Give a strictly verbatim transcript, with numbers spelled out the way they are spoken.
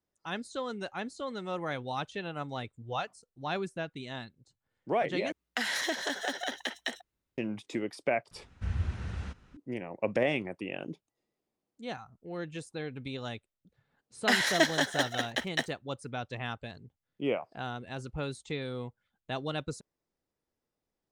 I'm still in the I'm still in the mode where I watch it and I'm like, what? Why was that the end? Right. Yeah. Guess... and to expect, you know, a bang at the end. Yeah, or just there to be like some semblance of a hint at what's about to happen. Yeah. Um, as opposed to that one episode